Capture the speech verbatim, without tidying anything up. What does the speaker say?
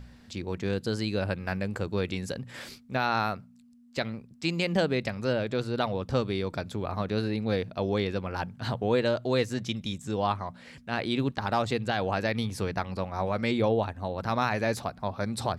我觉得这是一个很难能可贵的精神。那讲今天特别讲这个，就是让我特别有感触，然后就是因为呃我也这么烂，我为了我也是井底之蛙哈，那一路打到现在，我还在溺水当中啊，我还没游完哈，我他妈还在喘哦，很喘